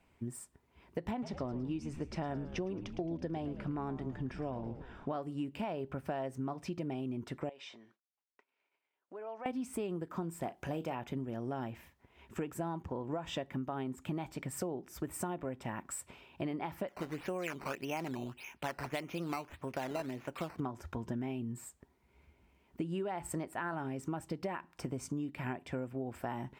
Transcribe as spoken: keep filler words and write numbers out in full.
The Pentagon uses the term Joint All-Domain Command and Control, while the U K prefers multi-domain integration. We're already seeing the concept played out in real life. For example, Russia combines kinetic assaults with cyber attacks in an effort to disorientate the enemy by presenting multiple dilemmas across multiple domains. The U S and its allies must adapt to this new character of warfare